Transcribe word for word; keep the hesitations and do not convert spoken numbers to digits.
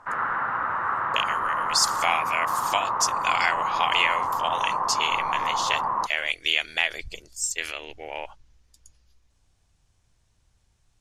Barrow's father fought in the Ohio Volunteer Militia during the American Civil War.